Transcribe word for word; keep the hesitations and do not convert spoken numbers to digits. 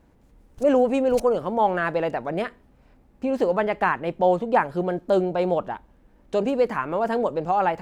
ไม่รู้พี่ไม่รู้คนอื่นเขามองนาเป็นอะไรแต่วันเนี้ยพี่รู้สึกว่าบรรยากาศในโปรทุกอย่างคือมันตึงไปหมดอะจนพี่ไปถามมันว่าทั้งหมดเป็นเพราะอะไร